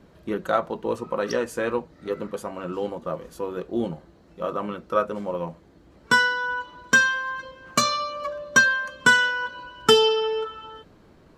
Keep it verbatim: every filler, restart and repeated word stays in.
y el capo, todo eso para allá es cero, y ya empezamos en el uno otra vez, eso de uno, y ahora estamos en el traste número dos.